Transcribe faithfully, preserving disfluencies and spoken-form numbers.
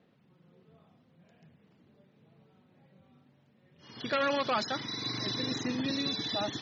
কি কারণে মতো আসা? Single use